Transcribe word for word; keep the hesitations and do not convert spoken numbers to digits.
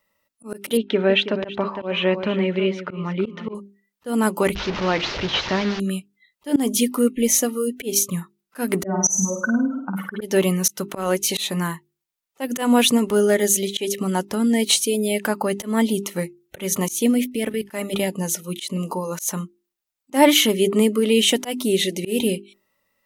выкрикивая что-то похожее то на еврейскую молитву, то на горький плач с причитаниями, то на дикую плясовую песню. Когда он смолкал, а в коридоре наступала тишина, тогда можно было различить монотонное чтение какой-то молитвы, произносимой в первой камере однозвучным голосом. Дальше видны были еще такие же двери,